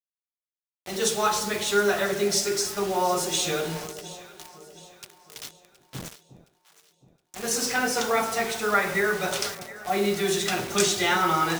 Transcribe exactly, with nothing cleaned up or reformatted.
And just watch to make sure that everything sticks to the wall as it should. And this is kind of some rough texture right here, but all you need to do is just kind of push down on it.